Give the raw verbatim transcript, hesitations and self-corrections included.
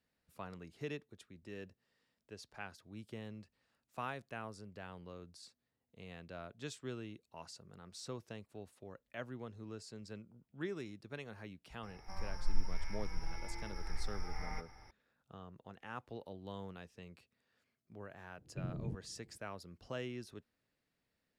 finally hit it, which we did this past weekend. five thousand downloads, and uh, just really awesome. And I'm so thankful for everyone who listens. And really, depending on how you count it, it could actually be much more than that. That's kind of a conservative number. Um, on Apple alone, I think we're at uh, over six thousand plays, which